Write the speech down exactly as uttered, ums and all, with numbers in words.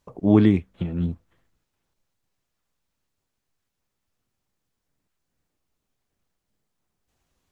وليه يعني؟